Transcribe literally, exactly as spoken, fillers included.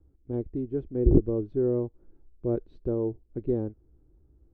M A C D just made it above zero, but still, again,